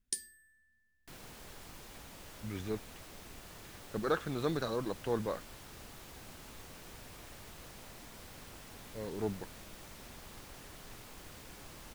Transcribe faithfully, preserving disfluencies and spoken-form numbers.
بالظبط. طب ايه رايك في النظام بتاع دوري الابطال بقى؟ اه، اوروبا.